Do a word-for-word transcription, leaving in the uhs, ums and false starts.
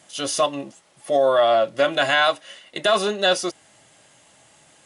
It's just something for uh, them to have. It doesn't necessarily